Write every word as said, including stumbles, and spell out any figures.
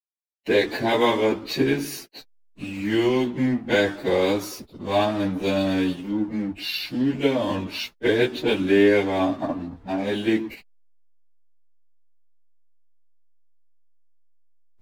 Der Kabarettist Jürgen Beckers war in seiner Jugend Schüler und später Lehrer am Heilig